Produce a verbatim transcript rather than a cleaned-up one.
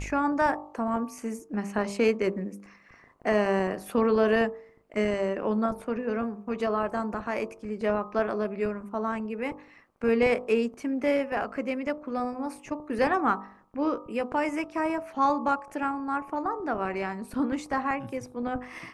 Şu anda tamam siz mesela şey dediniz, eee, soruları eee, ona soruyorum, hocalardan daha etkili cevaplar alabiliyorum falan gibi. Böyle eğitimde ve akademide kullanılması çok güzel ama bu yapay zekaya fal baktıranlar falan da var yani. Sonuçta herkes bunu